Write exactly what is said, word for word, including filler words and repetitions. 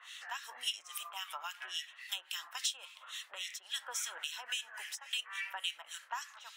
Hợp tác hữu nghị giữa Việt Nam và Hoa Kỳ ngày càng phát triển. Đây chính là cơ sở để hai bên cùng xác định và đẩy mạnh hợp tác trong